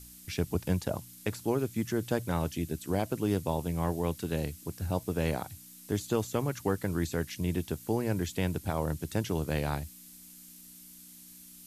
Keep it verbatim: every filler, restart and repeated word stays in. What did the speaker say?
with Intel. Explore the future of technology that's rapidly evolving our world today with the help of A I. There's still so much work and research needed to fully understand the power and potential of A I.